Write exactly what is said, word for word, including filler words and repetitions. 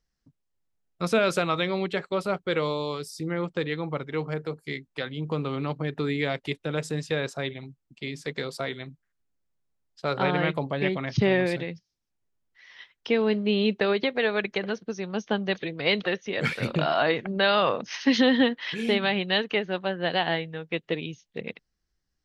No sé, o sea, no tengo muchas cosas, pero sí me gustaría compartir objetos que, que alguien cuando ve un objeto diga, aquí está la esencia de Silent, aquí se quedó Silent. O sea, Silent me Ay, acompaña qué con esto, no sé. chévere. Qué bonito. Oye, pero ¿por qué nos pusimos tan deprimentes, cierto? Ay, no. ¿Te imaginas que eso pasara? Ay, no, qué triste.